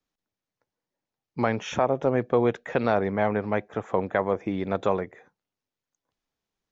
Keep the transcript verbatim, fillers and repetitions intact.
Mae'n siarad am ei bywyd cynnar i mewn i'r meicroffon gafodd hi i Nadolig.